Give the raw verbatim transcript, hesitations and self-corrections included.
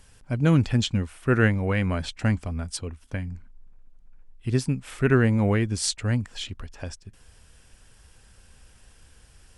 I've no intention of frittering away my strength on that sort of thing. It isn't frittering away the strength, she protested.